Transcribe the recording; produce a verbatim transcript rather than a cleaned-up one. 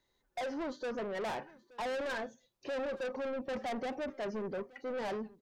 Es justo señalar, además, que junto con la importante aportación doctrinal